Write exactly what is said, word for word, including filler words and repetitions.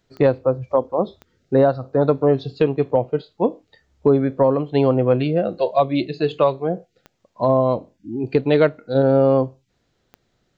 के आसपास stop loss ले आ सकते हैं, तो अपने जिससे उनके प्रॉफिट्स को कोई भी प्रॉब्लम्स नहीं होने वाली है। तो अब इस स्टॉक में आ, कितने का